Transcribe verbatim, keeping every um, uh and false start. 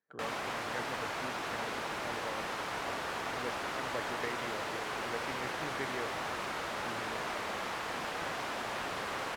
Correct? You guys have a huge channel kind of, uh, like, kind of like your baby, like, you know, like in your video.